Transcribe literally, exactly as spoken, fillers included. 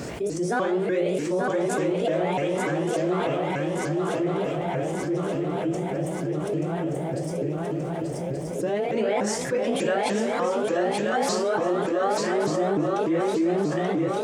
is designed for So anyway, that's a quick introduction of the